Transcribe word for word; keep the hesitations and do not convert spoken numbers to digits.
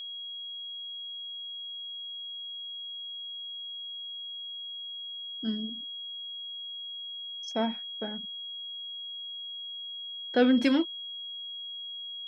مم. صح. ف... طب انتي ممكن